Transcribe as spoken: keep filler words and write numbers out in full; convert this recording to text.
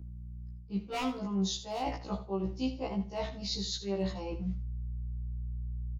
Die plannen rûnen speak troch politike en technyske swierrichheden.